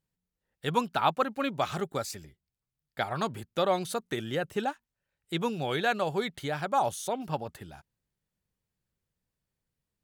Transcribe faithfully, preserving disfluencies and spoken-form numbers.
ଏବଂ ତା'ପରେ ପୁଣି ବାହାରକୁ ଆସିଲି, କାରଣ ଭିତର ଅଂଶ ତେଲିଆ ଥିଲା ଏବଂ ମଇଳା ନହୋଇ ଠିଆ ହେବା ଅସମ୍ଭବ ଥିଲା।